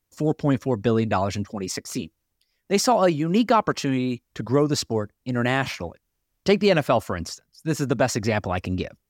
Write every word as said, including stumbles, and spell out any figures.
four point four billion dollars in twenty sixteen. They saw a unique opportunity to grow the sport internationally. Take the N F L, for instance. This is the best example I can give.